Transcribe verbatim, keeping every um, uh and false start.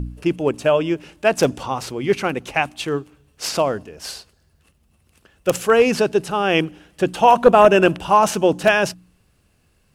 People would tell you, that's impossible. You're trying to capture Sardis. The phrase at the time to talk about an impossible task